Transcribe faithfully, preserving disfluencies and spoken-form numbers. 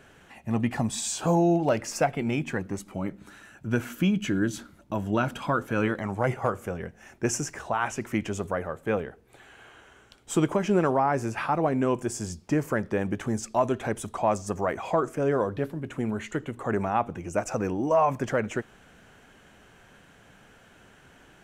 and it'll become so like second nature at this point, the features of left heart failure and right heart failure. This is classic features of right heart failure. So the question then arises, how do I know if this is different then between other types of causes of right heart failure or different between restrictive cardiomyopathy? Because that's how they love to try to trick